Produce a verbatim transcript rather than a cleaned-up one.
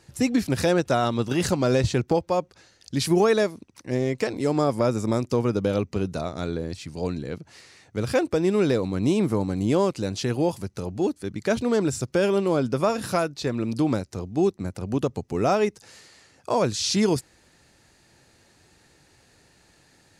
אציג בפניכם את המדריך המלא של פופ-אפ לשבורי לב. כן, יום אהבה זה זמן טוב לדבר על פרידה, על שברון לב. ולכן פנינו לאומנים ואומניות, לאנשי רוח ותרבות, וביקשנו מהם לספר לנו על דבר אחד שהם למדו מהתרבות, מהתרבות הפופולרית, או על שיר או...